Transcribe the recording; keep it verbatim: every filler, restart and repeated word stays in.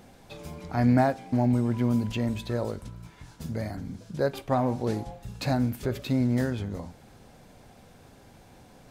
I met when we were doing the James Taylor Band. That's probably ten, fifteen years ago.